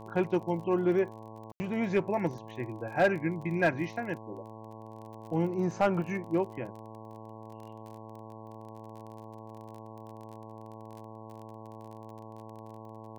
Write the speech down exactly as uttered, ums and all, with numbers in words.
kalite kontrolleri yüzde yüz yapılamaz hiçbir şekilde. Her gün binlerce işlem yapıyorlar. Onun insan gücü yok yani.